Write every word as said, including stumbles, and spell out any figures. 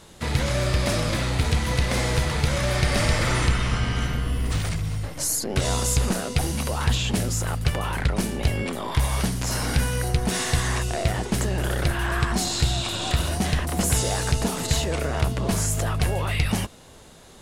Снес врагу башню за пару минут. Это раш. Все, кто вчера был с тобою.